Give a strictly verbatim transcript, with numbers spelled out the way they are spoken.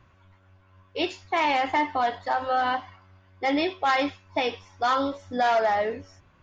Each player, except for drummer Lenny White, takes long solos.